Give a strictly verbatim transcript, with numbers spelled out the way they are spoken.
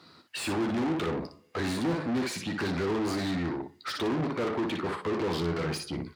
Сегодня утром президент Мексики Кальдерон заявил, что рынок наркотиков продолжает расти.